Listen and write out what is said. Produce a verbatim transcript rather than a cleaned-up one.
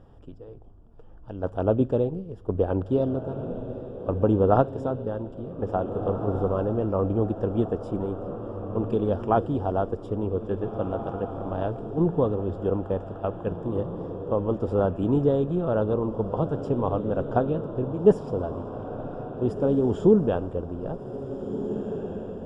की जाएगी। अल्लाह ताला भी करेंगे, इसको बयान किया अल्लाह ताला ने और बड़ी वजाहत के साथ बयान किया। मिसाल के तौर पर उस ज़माने में लौंडियों की तरबियत अच्छी नहीं थी, उनके लिए अखलाकी हालात अच्छे नहीं होते थे, तो अल्लाह ताला ने फरमाया कि उनको अगर वो इस जुर्म का इर्तिकाब करती हैं तो अव्वल तो सज़ा दी नहीं जाएगी, और अगर उनको बहुत अच्छे माहौल में रखा गया तो फिर भी निस्फ सज़ा दी जाएगी। तो इस तरह ये उसूल बयान कर दिया